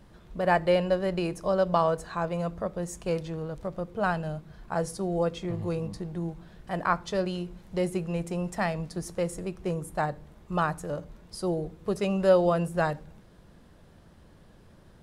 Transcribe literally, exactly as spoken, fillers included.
But at the end of the day, it's all about having a proper schedule, a proper planner as to what you're mm-hmm. going to do, and actually designating time to specific things that matter. So putting the ones that